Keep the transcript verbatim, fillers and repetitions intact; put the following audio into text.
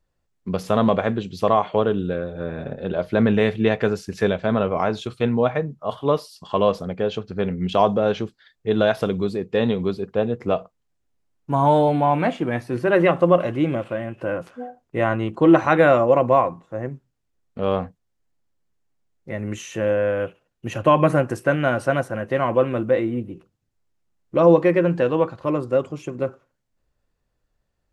بس انا ما بحبش بصراحه حوار ال- الافلام اللي هي ليها كذا سلسله، فاهم؟ انا ببقى عايز اشوف فيلم واحد اخلص خلاص، انا كده شفت فيلم، مش هقعد بقى اشوف ايه اللي هيحصل الجزء التاني والجزء التالت، لا. ما هو ما هو ماشي، ما هي السلسله دي يعتبر قديمه، فانت يعني كل حاجه ورا بعض، فاهم؟ اه. يعني مش مش هتقعد مثلا تستنى سنه سنتين عقبال ما الباقي يجي. لا، هو كده كده انت يا دوبك هتخلص ده وتخش في ده.